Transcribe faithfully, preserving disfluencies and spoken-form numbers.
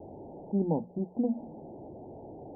dimorphisme